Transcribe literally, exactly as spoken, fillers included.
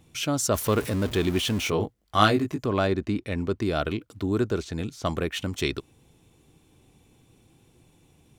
ഷാ സഫർ എന്ന television show ആയിരത്തി തൊള്ളായിരത്തി എൺപത്തിയാറിൽ ദൂരദർശനിൽ സംപ്രേക്ഷണം ചെയ്തു.